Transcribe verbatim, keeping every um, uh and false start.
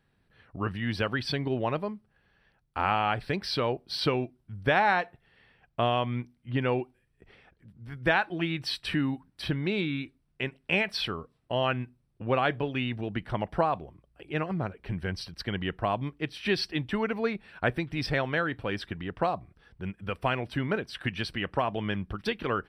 reviews every single one of them? Uh, I think so. So that, um, you know, th- that leads to, to me, an answer on what I believe will become a problem. You know, I'm not convinced it's going to be a problem. It's just intuitively, I think these Hail Mary plays could be a problem. The, the final two minutes could just be a problem in particular